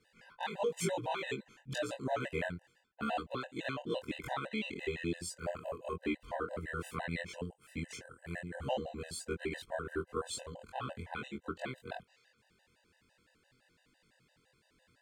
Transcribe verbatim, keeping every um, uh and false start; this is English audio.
Um, Joe Biden doesn't run again. Um, you know, look, the economy is um, a, a big part of your financial future, and then your home is the biggest part of your personal economy. How do you protect that?